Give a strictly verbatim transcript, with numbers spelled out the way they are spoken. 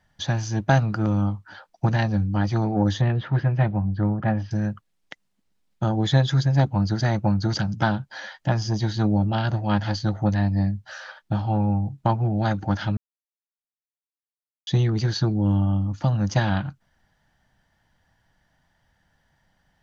算是半个湖南人吧。就我虽然出生在广州，但是，呃，我虽然出生在广州，在广州长大，但是就是我妈的话，她是湖南人，然后包括我外婆他们，所以我就是我放了假。